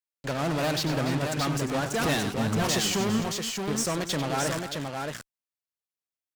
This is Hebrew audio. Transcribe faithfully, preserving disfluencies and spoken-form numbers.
גרם למלא אנשים מדמיינים את עצמם בסיטואציה, כמו ששום פרסומת שמראה לך